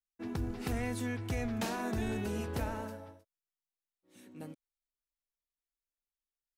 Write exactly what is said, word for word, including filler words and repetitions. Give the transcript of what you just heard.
해줄 게 많으니까 난